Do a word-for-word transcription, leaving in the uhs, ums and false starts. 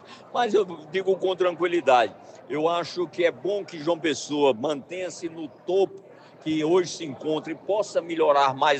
Mas eu digo com tranquilidade, eu acho que é bom que João Pessoa mantenha-se no topo que hoje se encontra e possa melhorar mais